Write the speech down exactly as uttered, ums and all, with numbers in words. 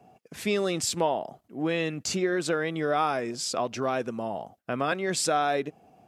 feeling small. When tears are in your eyes, I'll dry them all. I'm on your side.